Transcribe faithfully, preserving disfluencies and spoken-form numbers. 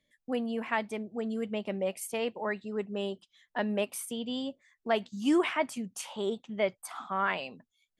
when you had to, when you would make a mixtape or you would make a mix C D, like you had to take the time